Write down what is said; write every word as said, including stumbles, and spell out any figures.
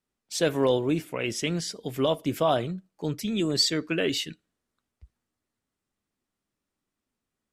Several rephrasings of Love Divine continue in circulation.